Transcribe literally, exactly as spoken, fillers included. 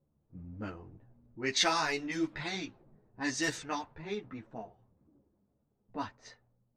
moan, which I knew pay, as if not paid before. But